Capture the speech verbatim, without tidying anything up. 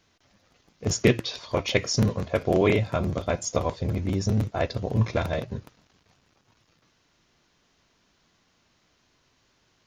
Es gibt Frau Jackson und Herr Bowe haben bereits darauf hingewiesen weitere Unklarheiten.